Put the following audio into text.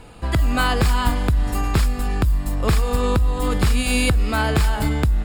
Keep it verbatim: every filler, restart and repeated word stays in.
My life, oh dear, my life.